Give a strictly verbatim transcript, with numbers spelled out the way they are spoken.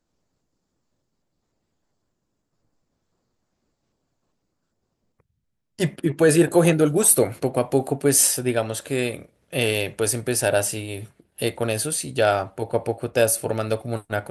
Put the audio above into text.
Y, y puedes ir cogiendo el gusto. Poco a poco, pues digamos que eh, puedes empezar así eh, con eso y ya poco a poco te vas formando como una